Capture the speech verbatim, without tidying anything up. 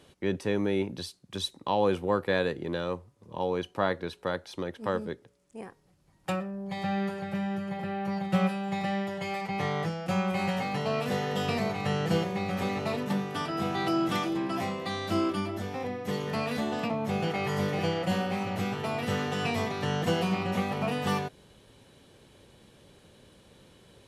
good to me. Just just always work at it, you know. Always practice. Practice makes perfect. Mm-hmm. Yeah.